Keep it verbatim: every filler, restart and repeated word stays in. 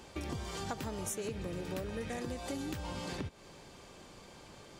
अब हम इसे एक बड़े बॉल में डाल लेते हैं।